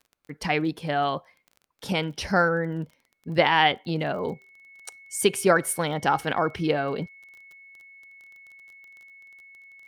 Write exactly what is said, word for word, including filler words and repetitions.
Tyreek Hill can turn that, you know, six yard slant off an R P O.